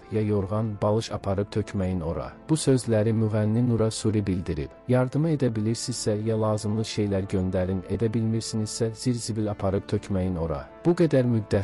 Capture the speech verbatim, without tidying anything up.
ya yorğan, balış aparıb tökməyin ora. Bu sözləri müğənni Nura Suri bildirib. Yardıma edə bilirsinizsə ya lazımlı şeylər göndərin, edə bilmirsinizsə zirzibil aparıb tökməyin ora. Bu qədər müddət